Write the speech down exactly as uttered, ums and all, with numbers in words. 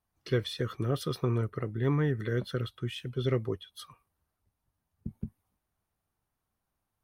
Для всех нас основной проблемой является растущая безработица.